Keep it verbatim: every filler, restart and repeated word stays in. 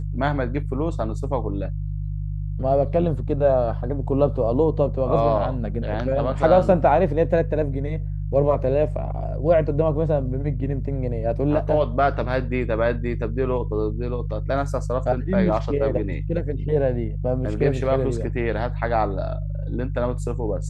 مهما تجيب فلوس هنصرفها كلها. ما بتكلم في كده، حاجات دي كلها بتبقى لقطه، بتبقى غصب اه عنك، انت يعني انت فاهم حاجه اصلا مثلا انت عارف ان هي ب تلات آلاف جنيه و اربعة آلاف، وقعت قدامك مثلا ب مية جنيه ميتين جنيه، هتقول لا؟ هتقعد بقى، طب هات دي، طب هات دي، طب دي لقطه، طب دي لقطه، هتلاقي نفسك صرفت انت فدي يجي عشرة آلاف المشكله، جنيه المشكله في الحيره دي، ما ما المشكله في بتجيبش بقى الحيره فلوس دي. كتير، هات حاجه على اللي انت ناوي تصرفه بس.